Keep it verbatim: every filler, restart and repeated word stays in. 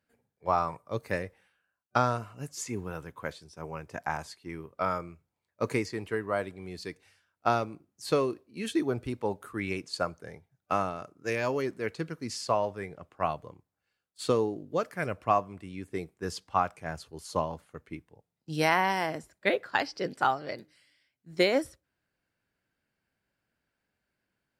Wow. Okay. Uh, let's see what other questions I wanted to ask you. Um, okay, so you enjoy writing and music. Um, so usually when people create something, uh, they always they're typically solving a problem. So what kind of problem do you think this podcast will solve for people? Yes, great question, Solomon. This